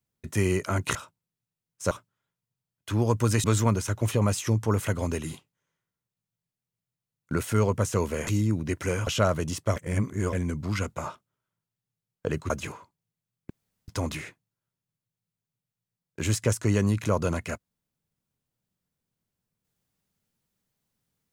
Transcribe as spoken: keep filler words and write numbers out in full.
était un cr. Ça. Tout reposait sur le besoin de sa confirmation pour le flagrant délit. Le feu repassa au vert, ou des pleurs. Sacha avait disparu. M hurle. Elle ne bougea pas. Elle écoute la radio. Tendue. Jusqu'à ce que Yannick leur donne un cap.